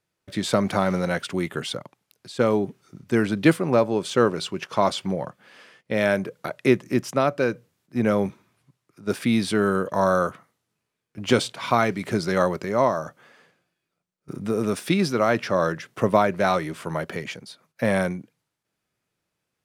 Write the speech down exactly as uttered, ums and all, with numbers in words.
you sometime in the next week or so. So there's a different level of service which costs more. And it it's not that, you know, the fees are are just high because they are what they are. The the fees that I charge provide value for my patients. And